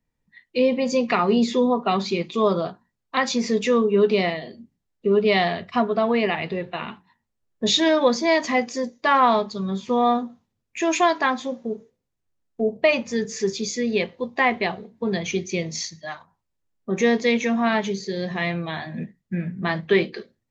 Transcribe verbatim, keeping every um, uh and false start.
因为毕竟搞艺术或搞写作的，啊，其实就有点有点看不到未来，对吧？可是我现在才知道，怎么说，就算当初不不被支持，其实也不代表我不能去坚持啊。我觉得这句话其实还蛮嗯蛮对的。